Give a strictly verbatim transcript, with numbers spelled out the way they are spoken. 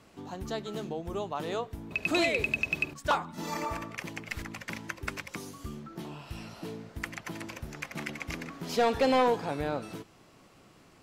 반짝이는 몸으로 말해요. 퀴즈 스타트! 시험 끝나고 가면